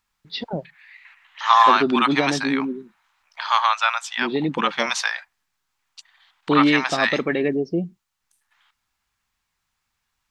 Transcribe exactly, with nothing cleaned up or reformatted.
अच्छा, हाँ तब ये तो पूरा बिल्कुल जाना फेमस है चाहिए यो। मुझे। हाँ हाँ जाना चाहिए मुझे आपको, नहीं पूरा पता था। फेमस है। तो पूरा ये फेमस कहाँ है। पर पड़ेगा जैसे?